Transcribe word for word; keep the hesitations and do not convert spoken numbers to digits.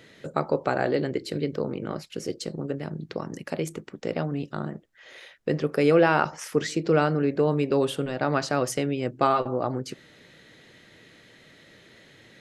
Să fac o paralelă în decembrie două mii nouăsprezece, mă gândeam, Doamne, care este puterea unui an? Pentru că eu la sfârșitul anului două mii douăzeci și unu eram așa o semi-epavă, am muncit